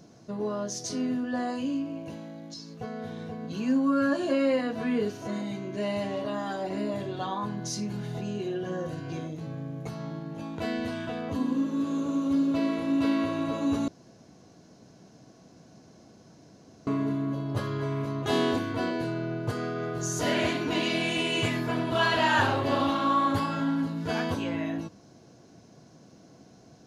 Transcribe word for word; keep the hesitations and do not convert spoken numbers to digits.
It was too late. You were everything that I had longed to feel again. Ooh. Save me from what I want. Fuck yeah.